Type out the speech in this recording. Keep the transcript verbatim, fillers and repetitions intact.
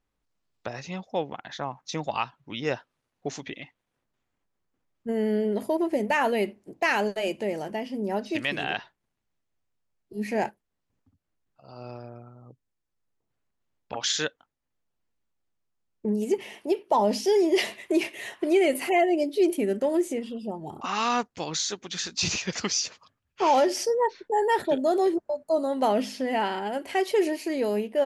白天或晚上，精华、乳液、护肤品、嗯，护肤品大类大类对了，但是你要具体一点，洗面奶、不是，呃，保湿。你这你保湿，你这你你得猜那个具体的东西是什么。啊，保湿不就是具体的东西吗？保湿那那那很多东西都都能保湿呀，它确实是有一个